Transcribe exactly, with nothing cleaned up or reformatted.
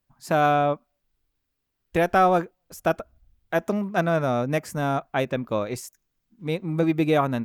sa tinatawag, stata- etong ano, no, next na item ko is may mabibigay ako ng